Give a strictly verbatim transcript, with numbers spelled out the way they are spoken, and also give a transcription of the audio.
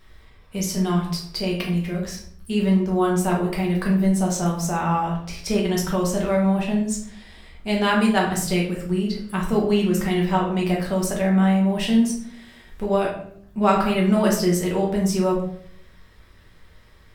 is to not take any drugs, even the ones that we kind of convince ourselves that are t- taking us closer to our emotions. And I made that mistake with weed. I thought weed was kind of helping me get closer to my emotions, but what what I kind of noticed is it opens you up